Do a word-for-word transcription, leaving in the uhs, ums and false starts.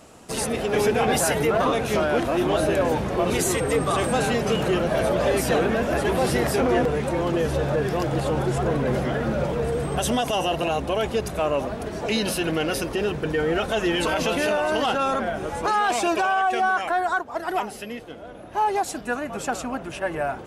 Mais c'était pas mais c'était pas c'est facile de dire c'est facile de dire on est des gens qui sont tous convaincus اش ما تهضر لها الدرا كيتقارض ينسى لما الناس انت باللي الا قادرين عشرة شهور اه شدا يا ها يا سدي غير دوشا شي ود وشايا